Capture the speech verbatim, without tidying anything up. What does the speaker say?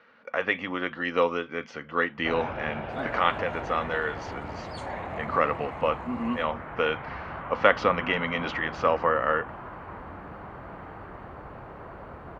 I think you would agree, though, that it's a great deal, and the content that's on there is, is incredible. But mm-hmm. you know, the effects on the gaming industry itself are, are